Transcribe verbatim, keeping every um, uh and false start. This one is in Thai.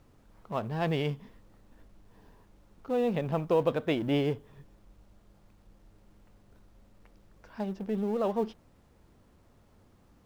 ก่อนหน้านี้ก็ยังเห็นทำตัวปกติดีใครจะไปรู้เราเขา